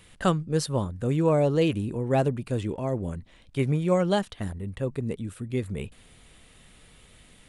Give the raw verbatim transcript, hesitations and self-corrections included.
Come, Miss Vaughn, though you are a lady, or rather because you are one, give me your left hand in token that you forgive me."